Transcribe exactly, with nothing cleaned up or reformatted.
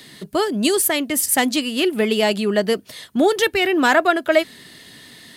New scientist சஞ்சிகையில் வெளியாகியுள்ளது. மூன்று பேரின் மரபணுக்களை